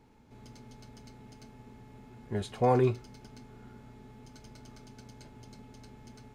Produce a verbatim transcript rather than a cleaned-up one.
Here's twenty.